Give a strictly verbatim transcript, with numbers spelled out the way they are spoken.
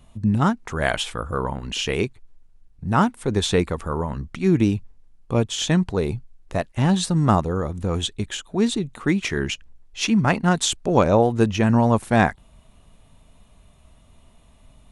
not dress for her own sake, not for the sake of her own beauty, but simply that as the mother of those exquisite creatures, she might not spoil the general effect.